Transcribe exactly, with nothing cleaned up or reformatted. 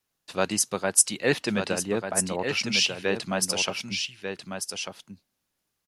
war dies bereits die elfte Medaille bei Nordischen Ski-Weltmeisterschaften.